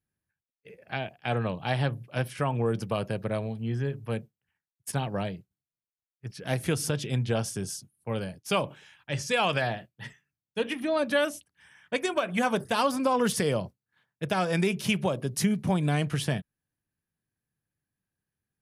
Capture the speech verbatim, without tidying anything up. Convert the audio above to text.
I I don't know. I have I have strong words about that, but I won't use it. But it's not right. It's I feel such injustice for that. So I say all that. Don't you feel unjust? Like think about it. You have a thousand dollar sale, and they keep what the two point nine percent.